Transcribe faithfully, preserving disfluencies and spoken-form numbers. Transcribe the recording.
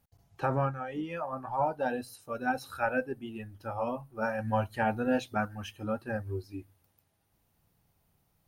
توانایی آنها در استفاده از خرد بی‌انتها و اعمال کردنش بر مشکلات امروزی